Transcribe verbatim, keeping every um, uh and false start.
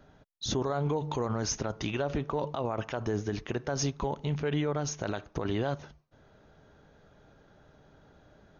Su rango cronoestratigráfico abarca desde el Cretácico inferior hasta la Actualidad.